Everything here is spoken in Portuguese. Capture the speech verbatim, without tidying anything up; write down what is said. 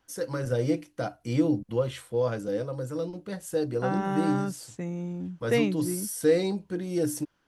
Se- Mas aí é que tá. Eu dou as forras a ela, mas ela não percebe, ela nem vê Ah, isso. sim. Mas eu tô Entendi. sempre assim.